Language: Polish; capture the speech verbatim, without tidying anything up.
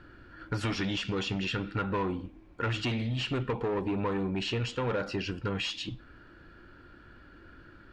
Zużyliśmy osiemdziesiąt naboi. Rozdzieliliśmy po połowie moją miesięczną rację żywności.